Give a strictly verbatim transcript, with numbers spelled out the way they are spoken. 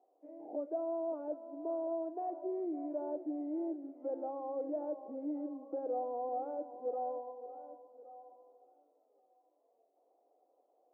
خدا از ما نگیرد این ولایت این براعت را.